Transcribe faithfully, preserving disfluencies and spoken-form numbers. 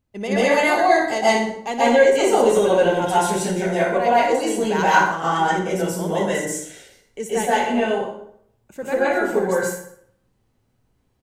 It may, it may or may not work, and, and, and, and there is always a little bit of imposter syndrome there, but what I always lean back on in those moments is that, you know, for better or for worse,